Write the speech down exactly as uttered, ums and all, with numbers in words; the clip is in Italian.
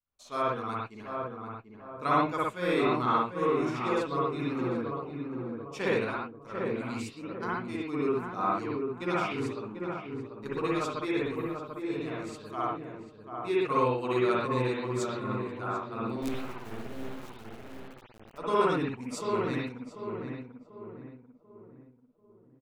passare la macchina, la macchina. Tra un caffè e un altro riuscì a smaltire il numero. C'era, tra i visti, anche quello di Flavio, che nasceva, e poteva sapere che la fine avesse fatto. Pietro voleva tenere consapevolezza al mondo. La donna del pizzone,